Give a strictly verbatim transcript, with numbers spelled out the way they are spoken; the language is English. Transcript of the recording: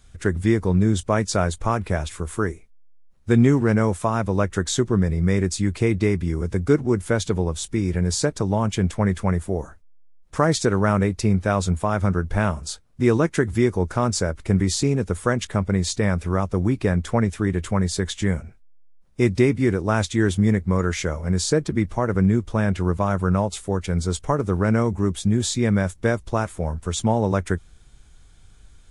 Electric Vehicle News Bite-Size Podcast for free. The new Renault five Electric Supermini made its U K debut at the Goodwood Festival of Speed and is set to launch in twenty twenty-four. Priced at around eighteen thousand five hundred pounds, the electric vehicle concept can be seen at the French company's stand throughout the weekend twenty-third to twenty-sixth of June. It debuted at last year's Munich Motor Show and is said to be part of a new plan to revive Renault's fortunes as part of the Renault Group's new C M F B E V platform for small electric